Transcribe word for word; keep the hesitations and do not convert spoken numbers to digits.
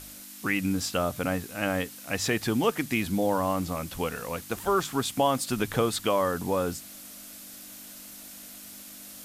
reading this stuff, and I and I, I say to him, look at these morons on Twitter. Like, the first response to the Coast Guard was,